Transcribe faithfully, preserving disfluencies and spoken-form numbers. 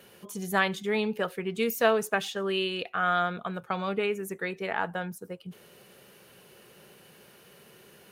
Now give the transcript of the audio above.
to Design to Dream, feel free to do so, especially um, on the promo days is a great day to add them so they can